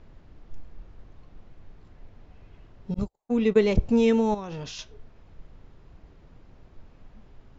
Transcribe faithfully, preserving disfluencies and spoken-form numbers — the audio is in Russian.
ну хули блять не можешь